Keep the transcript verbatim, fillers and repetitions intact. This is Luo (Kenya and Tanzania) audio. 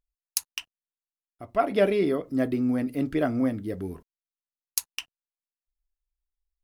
Apar gi ariyo nyadi ng'wen en piero ang'wen gi aboro.